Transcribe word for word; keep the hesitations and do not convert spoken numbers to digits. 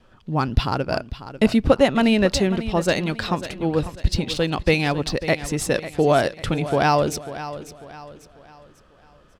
one part of it. Part of if you put that money in a term deposit and you're comfortable with potentially not being able to access it for twenty-four hours